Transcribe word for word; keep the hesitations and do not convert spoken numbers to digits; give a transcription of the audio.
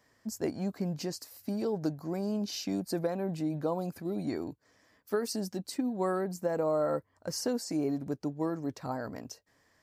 that you can just feel the green shoots of energy going through you, versus the two words that are associated with the word retirement.